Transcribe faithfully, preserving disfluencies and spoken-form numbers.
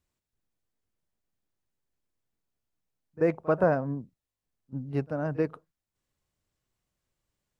देख पता है, हम जितना देख,